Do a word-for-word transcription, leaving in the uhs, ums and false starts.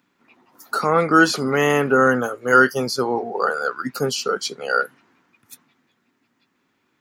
Congressman during the American Civil War and the Reconstruction era.